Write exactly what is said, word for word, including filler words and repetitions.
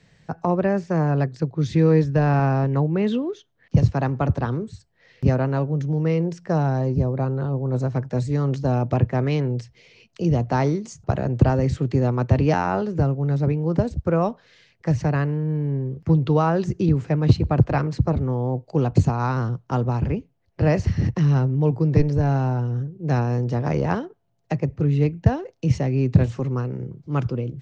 Obres, eh, l'execució és de nou mesos i es faran per trams. Hi haurà alguns moments que hi haurà algunes afectacions d'aparcaments i de talls per entrada i sortida de materials d'algunes avingudes, però que seran puntuals i ho fem així per trams per no col·lapsar el barri. Res, eh, molt contents de- d'engegar ja aquest projecte i seguir transformant Martorell.